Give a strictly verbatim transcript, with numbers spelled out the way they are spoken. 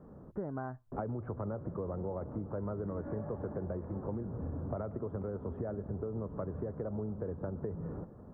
tema. Hay mucho fanático de Van Gogh aquí, hay más de novecientos setenta y cinco mil fanáticos en redes sociales, entonces nos parecía que era muy interesante